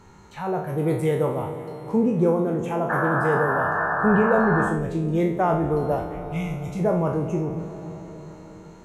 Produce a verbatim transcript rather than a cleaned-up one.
chala kadebe zedoga kungi geonalu chala kadebe zedoga kungi lammi dusunga chi yen tabi doda eh chida madu chiru